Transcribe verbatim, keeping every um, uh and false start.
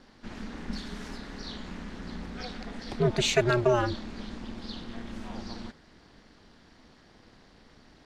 Ну, тут еще одна была.